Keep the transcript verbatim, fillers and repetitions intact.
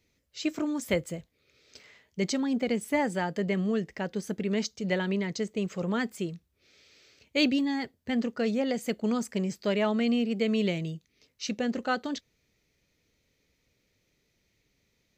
și frumusețe. De ce mă interesează atât de mult ca tu să primești de la mine aceste informații? Ei bine, pentru că ele se cunosc în istoria omenirii de milenii și pentru că atunci